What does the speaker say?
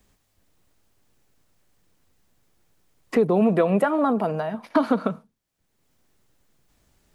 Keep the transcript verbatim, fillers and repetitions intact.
되게 너무 명작만 봤나요?